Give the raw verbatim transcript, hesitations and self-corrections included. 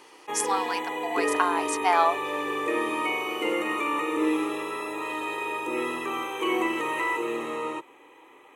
Slowly the boy's eyes fell.